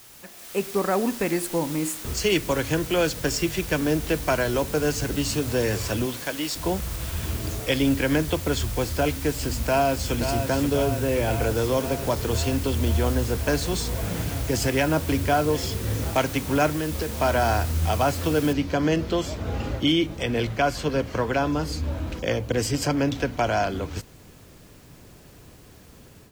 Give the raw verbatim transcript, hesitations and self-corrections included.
Héctor Raúl Pérez Gómez. Sí, por ejemplo, específicamente para el O P de Servicios de Salud Jalisco, el incremento presupuestal que se está solicitando es de alrededor de cuatrocientos millones de pesos, que serían aplicados particularmente para abasto de medicamentos y en el caso de programas, eh, precisamente para lo que